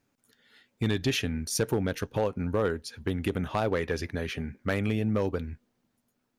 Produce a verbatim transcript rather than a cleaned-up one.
In addition, several metropolitan roads have been given highway designation, mainly in Melbourne.